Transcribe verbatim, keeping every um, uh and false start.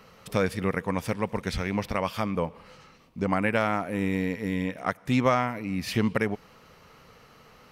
gusta decirlo y reconocerlo porque seguimos trabajando de manera eh, eh, activa y siempre